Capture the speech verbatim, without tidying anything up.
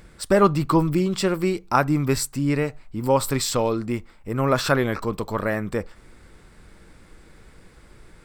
Spero di convincervi ad investire i vostri soldi e non lasciarli nel conto corrente.